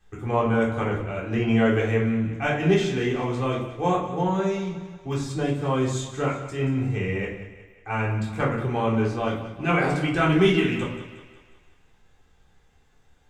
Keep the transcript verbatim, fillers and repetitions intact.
The commander kind of uh, leaning over him. Uh, initially, I was like, what? Why was Snake Eyes strapped in here? And Cobra Commander's like, no, it has to be done immediately, Doctor.